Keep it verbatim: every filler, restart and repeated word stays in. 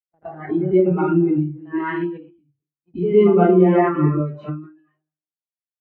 bara ide mba mmiri n'ahịa ide mba mmiri ahụ dị ọcha